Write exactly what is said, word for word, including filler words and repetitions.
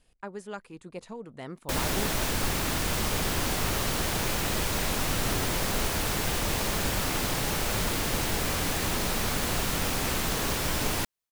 I was lucky to get hold of them for my